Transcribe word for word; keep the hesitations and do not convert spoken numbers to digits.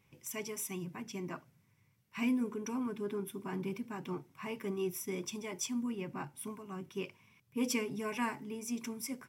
사자 생이바见到 파이는 근조모 도동 주반 대대바동 파이가 니스 천자 첨부 예바 송보라게 배제 여라 리지 종색